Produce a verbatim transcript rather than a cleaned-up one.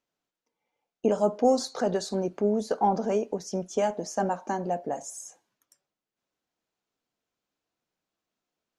Il repose près de son épouse Andrée au cimetière de Saint-Martin-de-la-Place.